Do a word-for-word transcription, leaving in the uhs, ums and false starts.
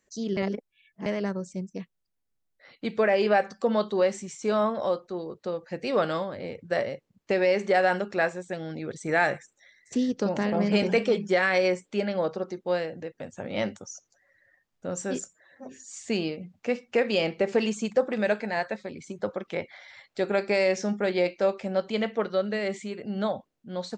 tranquila de la docencia. Y por ahí va como tu decisión o tu, tu objetivo, ¿no? Eh, de, te ves ya dando clases en universidades. Sí, totalmente. Con, con gente que ya es, tienen otro tipo de, de pensamientos. Entonces, sí, sí qué, qué bien. Te felicito, primero que nada te felicito porque yo creo que es un proyecto que no tiene por dónde decir no, no se